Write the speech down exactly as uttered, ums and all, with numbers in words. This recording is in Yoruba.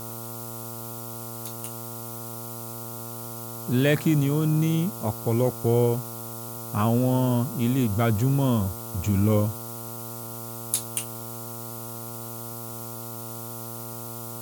Lekki ni ó ní ọ̀pọ̀lọpọ̀ àwọn ilé gbajúmọ̀ jùlọ.